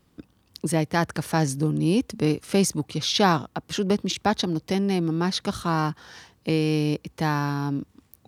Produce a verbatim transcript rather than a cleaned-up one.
זה הייתה התקפה זדונית, בפייסבוק ישר, פשוט בית משפט שם נותן ממש ככה את ה...